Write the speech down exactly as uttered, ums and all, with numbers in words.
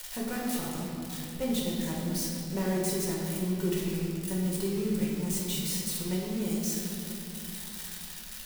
Her grandfather, Benjamin Adams, married Susanna in Goodview and lived in New Britain, Massachusetts for many years.